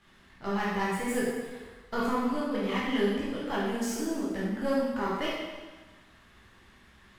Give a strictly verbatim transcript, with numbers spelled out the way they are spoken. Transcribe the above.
Ở hoàn toàn xây dựng, ở phòng gương của nhà hát lớn thì vẫn còn lưu giữ một tấm gương có vết